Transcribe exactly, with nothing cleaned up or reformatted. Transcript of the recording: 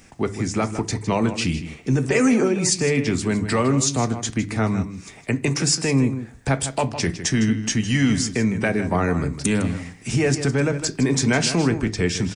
with his love for technology in the very early stages when drones started to become an interesting, perhaps, object to, to use in that environment. Yeah. He has developed an international reputation